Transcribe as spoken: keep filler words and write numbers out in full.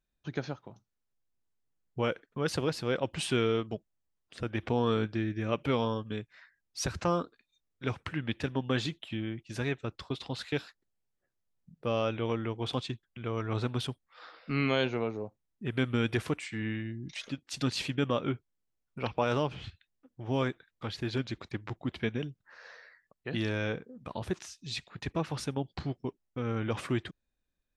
truc à faire, quoi. Ouais, ouais, c'est vrai, c'est vrai. En plus, euh, bon, ça dépend euh, des, des rappeurs, hein, mais certains, leur plume est tellement magique que- qu'ils arrivent à te retranscrire bah, leur, leur ressenti, leur- leurs émotions. Hmm, ouais, je vois, je vois. Et même euh, des fois, tu tu t'identifies même à eux. Genre, par exemple, moi, quand j'étais jeune, j'écoutais beaucoup de P N L. Ok. Et euh, bah, en fait, j'écoutais pas forcément pour euh, leur flow et tout.